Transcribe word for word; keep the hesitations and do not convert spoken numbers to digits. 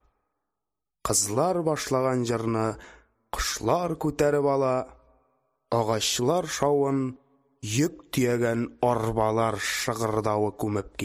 Кызлар башлаган җырны кошлар күтәреп ала, агачлар шавын, йөк төягән арбалар шыгырдавы күмеп